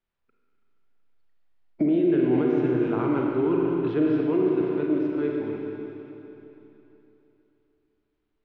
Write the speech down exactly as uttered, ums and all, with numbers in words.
مين الممثل اللي عمل دور جيمس بوند في فيلم سكاي فول؟